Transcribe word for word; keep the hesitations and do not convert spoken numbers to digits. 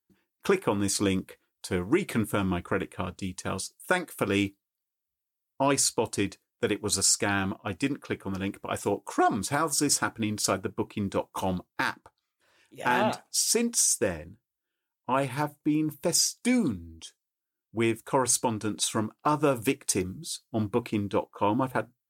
click on this link to reconfirm my credit card details. Thankfully, I spotted that it was a scam. I didn't click on the link, but I thought, crumbs, how's this happening inside the booking dot com app? Yeah. And since then, I have been festooned with correspondence from other victims on booking dot com. I've had